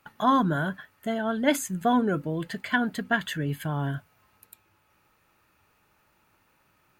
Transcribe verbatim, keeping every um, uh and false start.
Armour, they are less vulnerable to counter-battery fire.